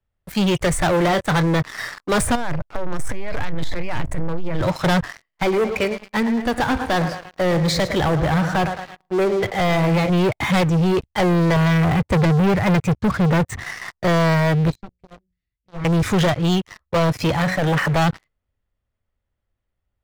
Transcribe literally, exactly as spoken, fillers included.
فيه تساؤلات عن مسار أو مصير المشاريع التنموية الأخرى. هل يمكن أن تتأثر بشكل أو بآخر من يعني هذه التدابير التي اتخذت بشكل يعني فجائي وفي آخر لحظة؟